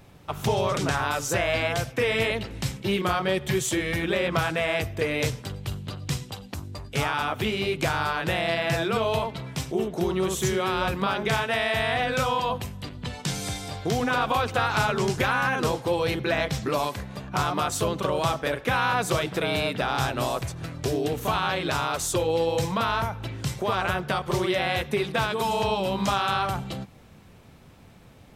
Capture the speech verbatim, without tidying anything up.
Fornasette, imammet su le manette. E a Viganello, un cugno su al manganello. Una volta a Lugano coi Black Bloc, a ma son trova per caso ai Tridanot. U fai la somma, quaranta proiettili da gomma.